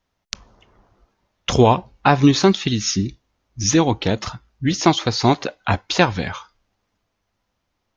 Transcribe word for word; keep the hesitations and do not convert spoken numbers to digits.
trois avenue Sainte-Félicie, zéro quatre, huit cent soixante à Pierrevert